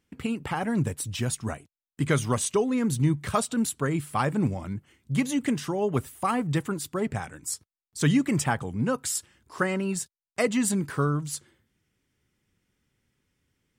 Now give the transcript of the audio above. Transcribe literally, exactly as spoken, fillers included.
paint pattern that's just right. Because Rust-Oleum's new Custom Spray five in one gives you control with five different spray patterns. So you can tackle nooks, crannies, edges, and curves